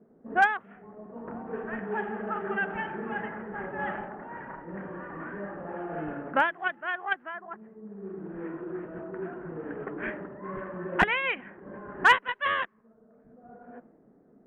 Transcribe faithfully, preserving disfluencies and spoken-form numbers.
Stop! Bad droite, bas à droite, bas à droite. Allez! Hop, hop, hop!